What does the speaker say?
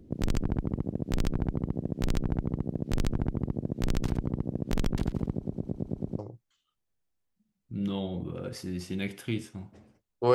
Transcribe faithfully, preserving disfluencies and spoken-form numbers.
Non, bah, c'est c'est une actrice, hein. Ouais,